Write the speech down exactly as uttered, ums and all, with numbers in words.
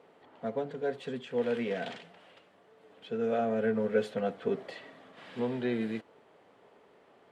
Ma quanto carcere ci vuole? Se doveva avere un resto a tutti. Non devi dire.